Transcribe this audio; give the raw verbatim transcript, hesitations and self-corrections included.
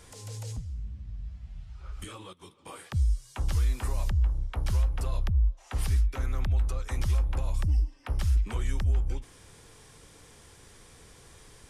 Yalla goodbye. Raindrop, drop top. Fick deine Mutter in Gladbach. Neue Uhr,